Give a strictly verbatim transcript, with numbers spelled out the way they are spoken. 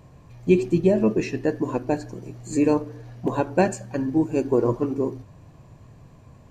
یکدیگر را به شدت محبت کنید زیرا محبت انبوه گناهان رو